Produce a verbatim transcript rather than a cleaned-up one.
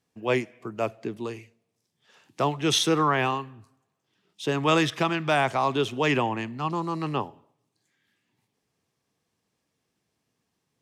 Wait productively. Don't just sit around saying, well, he's coming back. I'll just wait on him. No, no, no, no, no.